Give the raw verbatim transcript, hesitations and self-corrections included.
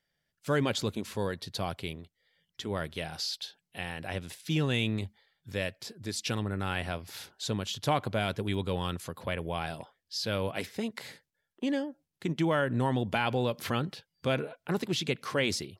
very much looking forward to talking to our guest. And I have a feeling that this gentleman and I have so much to talk about that we will go on for quite a while. So I think, you know, we can do our normal babble up front, but I don't think we should get crazy.